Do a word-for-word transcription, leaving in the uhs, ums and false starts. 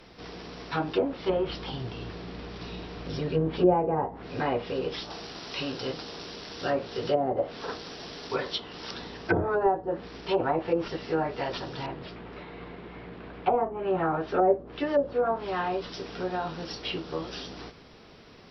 pumpkin face painting. As you can see, I got my face painted like the dead, which I don't really have to paint my face to feel like that sometimes. And anyhow, so I do this around the eyes to put all his pupils.